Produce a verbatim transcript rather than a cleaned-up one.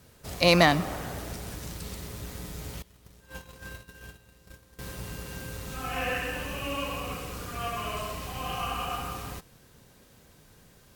Amen.